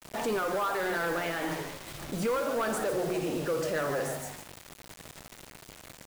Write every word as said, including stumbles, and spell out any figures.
protecting our water and our land, you're the ones that will be the eco-terrorists.